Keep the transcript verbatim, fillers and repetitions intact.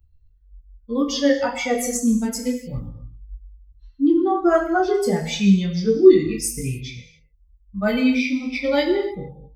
Лучше общаться с ним по телефону. Немного отложите общение вживую и встречи. Болеющему человеку